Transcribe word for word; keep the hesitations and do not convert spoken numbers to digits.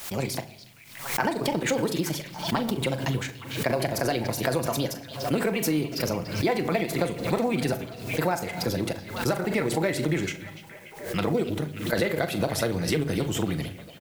Не ложись спать. Однажды утятам пришел в гости их сосед, маленький утенок Алеша. Когда утята рассказали ему про стрекозу, он стал смеяться. Ну и храбрецы, сказал он. Я один прогоню стрекозу. Вот вы увидите завтра. Ты хвастаешь, сказали утята. Завтра ты первый испугаешься и побежишь. На другое утро хозяйка, как всегда, поставила на землю тарелку с рубленными.